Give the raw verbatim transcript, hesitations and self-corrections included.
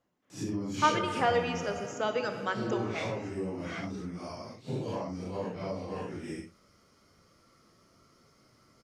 How many calories does a serving of mantou have?